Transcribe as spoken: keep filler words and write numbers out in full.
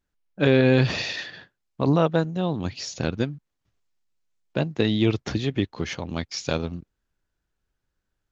Ee, Vallahi ben ne olmak isterdim? Ben de yırtıcı bir kuş olmak isterdim.